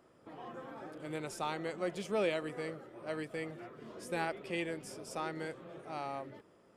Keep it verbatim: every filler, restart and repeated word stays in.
And then assignment, like just really everything, everything. Snap, cadence, assignment. Um,